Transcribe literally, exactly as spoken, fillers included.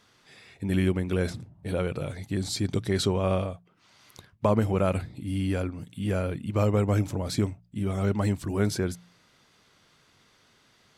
en el idioma inglés, es la verdad. Que siento que eso va, va a mejorar y, al, y, a, y va a haber más información y van a haber más influencers